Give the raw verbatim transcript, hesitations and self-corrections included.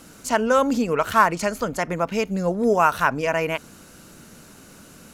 ฉันเริ่มหิวแล้วค่ะดิฉันสนใจเป็นประเภทเนื้อวัวค่ะมีอะไรแนะ